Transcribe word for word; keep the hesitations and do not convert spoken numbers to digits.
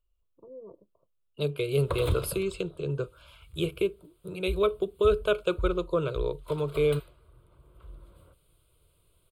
A mí me molesta. Ok, entiendo, sí, sí entiendo. Y es que, mira, igual pu- puedo estar de acuerdo con algo, como que